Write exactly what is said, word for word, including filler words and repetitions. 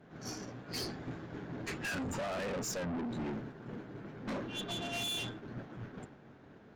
And I ascended you.